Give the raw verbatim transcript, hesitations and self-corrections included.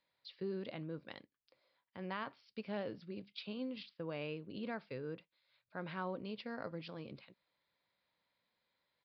food and movement. And that's because we've changed the way we eat our food from how nature originally intended.